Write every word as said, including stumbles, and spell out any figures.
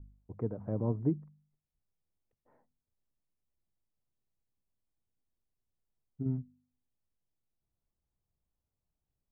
وكده، فاهم قصدي؟ مم.